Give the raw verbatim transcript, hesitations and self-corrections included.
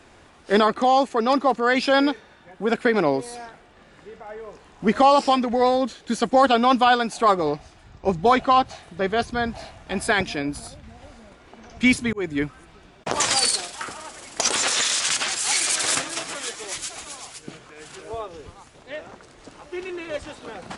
in our call for non-cooperation with the criminals. We call upon the world to support our non-violent struggle of boycott, divestment, and sanctions. Peace be with you.